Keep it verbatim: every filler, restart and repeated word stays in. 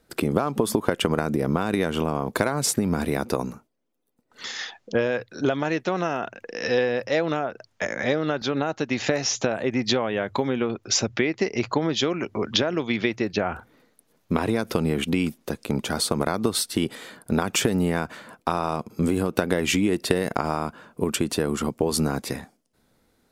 Kým vám, poslucháčom Rádia Mária, želám vám krásny mariatón. La maratona è una, è una giornata di festa e di gioia, come lo sapete e come già lo vivete già. Mariatón je vždy takým časom radosti, nadšenia a vy ho tak aj žijete a určite už ho poznáte.